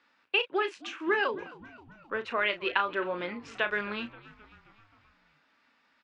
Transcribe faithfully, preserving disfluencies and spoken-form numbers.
"It was true," retorted the elder woman stubbornly.